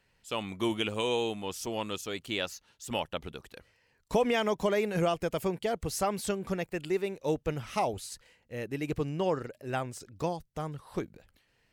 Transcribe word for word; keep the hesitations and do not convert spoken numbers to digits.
som Google Home och Sonos och Ikeas smarta produkter. Kom gärna och kolla in hur allt detta funkar på Samsung Connected Living Open House. Det ligger på Norrlandsgatan sju.